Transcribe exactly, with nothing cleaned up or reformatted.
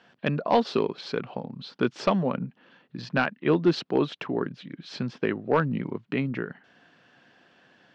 "And also," said Holmes, "that someone is not ill disposed towards you, since they warn you of danger."